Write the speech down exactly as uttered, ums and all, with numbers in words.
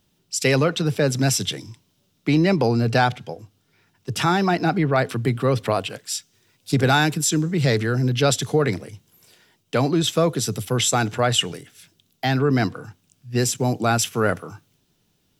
Stay alert to the Fed's messaging. Be nimble and adaptable. The time might not be right for big growth projects. Keep an eye on consumer behavior and adjust accordingly. Don't lose focus at the first sign of price relief. And remember, this won't last forever.